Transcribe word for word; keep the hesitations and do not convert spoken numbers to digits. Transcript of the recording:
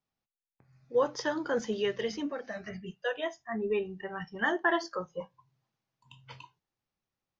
Watson consiguió tres importantes victorias a nivel internacional para Escocia.